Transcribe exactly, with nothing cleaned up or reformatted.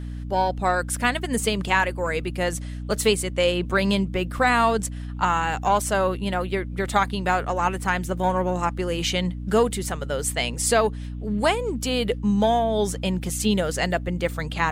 ballparks, kind of in the same category because, let's face it, they bring in big crowds. Uh, also, you know, you're you're talking about a lot of times the vulnerable population go to some of those things. So when did malls and casinos end up in different categories?